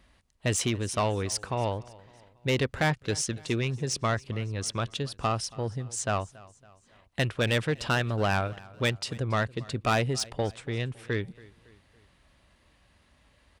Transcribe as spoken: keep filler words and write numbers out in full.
as he was always called, made a practice of doing his marketing as much as possible himself, and whenever time allowed, went to the market to buy his poultry and fruit.